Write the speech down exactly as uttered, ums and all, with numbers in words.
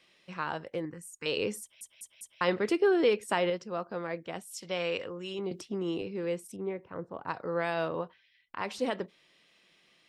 have in this space. I'm particularly excited to welcome our guest today, Lee Nutini, who is Senior Counsel at Roe. I actually had the